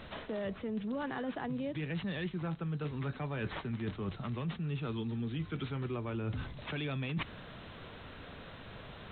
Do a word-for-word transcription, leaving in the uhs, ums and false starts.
äh, Zensur und alles angeht? Wir rechnen ehrlich gesagt damit, dass unser Cover jetzt zensiert wird. Ansonsten nicht. Also unsere Musik wird es ja mittlerweile völliger Mainstream.